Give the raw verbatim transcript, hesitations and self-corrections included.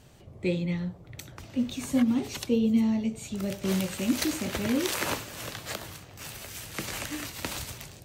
Dana. Thank you so much, Dana. Let's see what Dana sent. She said, right?